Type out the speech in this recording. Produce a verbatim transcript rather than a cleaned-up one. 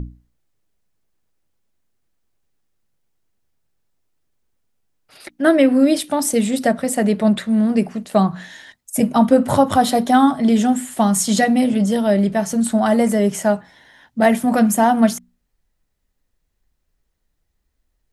Non, mais oui, oui, je pense que c'est juste après, ça dépend de tout le monde. Écoute, enfin, c'est un peu propre à chacun. Les gens, enfin, si jamais, je veux dire, les personnes sont à l'aise avec ça, bah elles font comme ça. Moi,